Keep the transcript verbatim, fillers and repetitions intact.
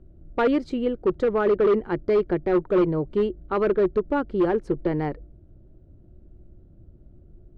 பயிற்சியில் குற்றவாளிகளின் அட்டை கட்அவுட்களை நோக்கி அவர்கள் துப்பாக்கியால் சுட்டனர்.